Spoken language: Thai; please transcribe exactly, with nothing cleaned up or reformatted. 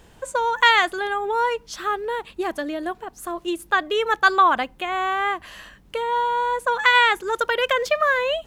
โซแอสเลยนะเว้ยฉันน่ะอยากจะเรียนเรื่องแบบ Southeast Study มาตลอดอะแกแกโซแอสเราจะไปด้วยกันใช่ไหม